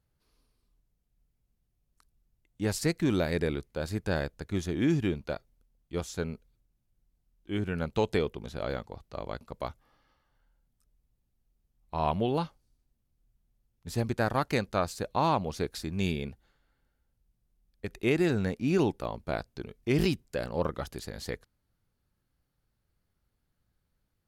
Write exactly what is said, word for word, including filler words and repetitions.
Ja se kyllä edellyttää sitä, että kyllä se yhdyntä, jos sen yhdynnän toteutumisen ajankohtaa vaikkapa aamulla, niin sehän pitää rakentaa se aamuseksi niin, että edellinen ilta on päättynyt erittäin orgastiseen seksiin.